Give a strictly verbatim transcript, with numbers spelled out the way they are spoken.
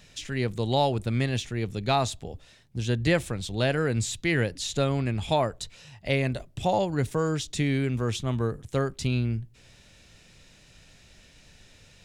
ministry of the law with the ministry of the gospel. There's a difference, letter and spirit, stone and heart. And Paul refers to, in verse number thirteen,